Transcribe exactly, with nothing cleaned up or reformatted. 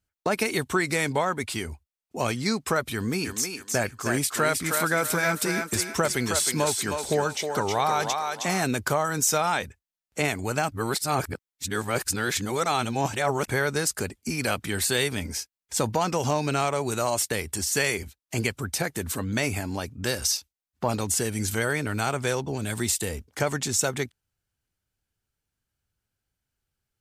Like at your pregame barbecue. While you prep your meats, your meats that grease that trap grease you forgot to empty is prepping to smoke your porch, your porch garage, garage, and the car inside. And without Barasaga, your Vexner how repair this could eat up your savings. So bundle home and auto with Allstate to save and get protected from mayhem like this. Bundled savings variant are not available in every state. Coverage is subject